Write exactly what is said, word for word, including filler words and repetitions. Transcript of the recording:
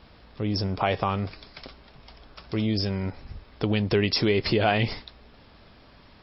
We're using Python. We're using the Win thirty-two A P I.